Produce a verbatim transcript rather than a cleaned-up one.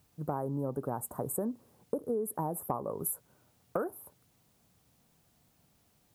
by Neil deGrasse Tyson. It is as follows. Earth,